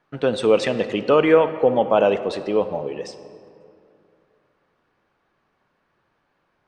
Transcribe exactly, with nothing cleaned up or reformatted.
tanto en su versión de escritorio como para dispositivos móviles.